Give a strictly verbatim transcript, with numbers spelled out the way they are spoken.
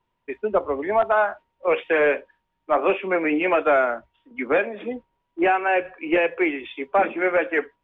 λυθούν τα προβλήματα, ώστε να δώσουμε μηνύματα στην κυβέρνηση για, να, για επίλυση. Υπάρχει βέβαια και